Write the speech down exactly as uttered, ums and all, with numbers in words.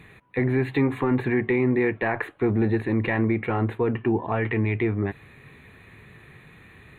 Existing funds retain their tax privileges and can be transferred to alternative managers.